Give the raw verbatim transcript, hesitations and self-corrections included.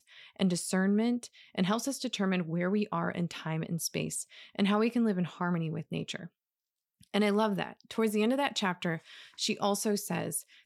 and discernment, and helps us determine where we are in time and space and how we can live in harmony with nature. And I love that. Towards the end of that chapter, she also says